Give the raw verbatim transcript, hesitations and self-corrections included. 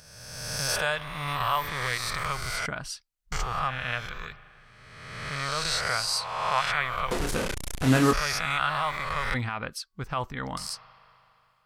Instead, healthy ways to cope with stress will come inevitably. When you notice stress, watch how you cope with it, and then replace any unhealthy coping habits with healthier ones.